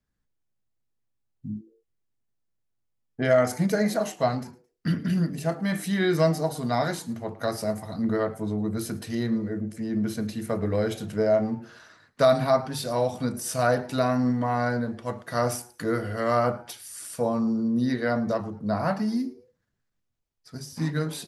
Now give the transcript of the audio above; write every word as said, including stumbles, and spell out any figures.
Ja, es klingt eigentlich auch spannend. Ich habe mir viel sonst auch so Nachrichtenpodcasts einfach angehört, wo so gewisse Themen irgendwie ein bisschen tiefer beleuchtet werden. Dann habe ich auch eine Zeit lang mal einen Podcast gehört von Miriam Davutnadi. So ist sie, glaube ich.